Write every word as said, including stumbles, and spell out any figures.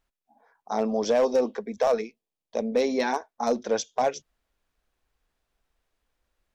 Al Museu del Capitoli també hi ha altres parts